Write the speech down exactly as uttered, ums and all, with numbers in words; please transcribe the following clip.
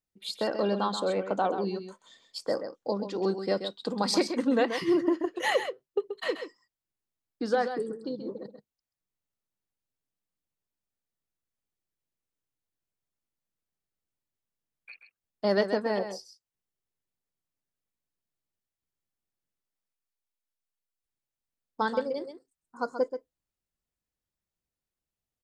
İşte, öğleden sonraya kadar uyuyup, işte, orucu uykuya tutturma şeklinde. Güzel, keyifliydi. Evet, evet. Pandeminin hakika